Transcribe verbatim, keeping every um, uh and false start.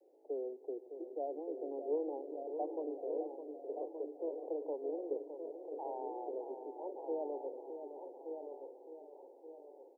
que, que, que ya, ¿no? que nos llena, es tan bonito, ¿eh? que por cierto recomiendo a los visitantes, a los